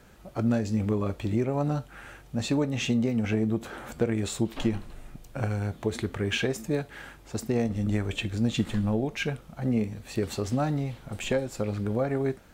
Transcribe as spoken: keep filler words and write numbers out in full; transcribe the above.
Одна из них была оперирована. На сегодняшний день уже идут вторые сутки э, после происшествия. Состояние девочек значительно лучше. Они все в сознании, общаются, разговаривают.